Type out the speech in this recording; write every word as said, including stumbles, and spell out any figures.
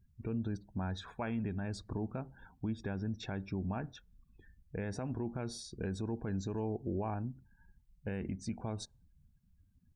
Don't risk much. Find a nice broker which doesn't charge you much. Uh, some brokers uh, zero point zero one uh, it's equals